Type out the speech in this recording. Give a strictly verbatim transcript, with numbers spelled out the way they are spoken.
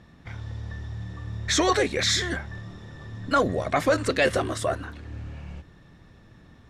说的也是，那我的分子该怎么算呢？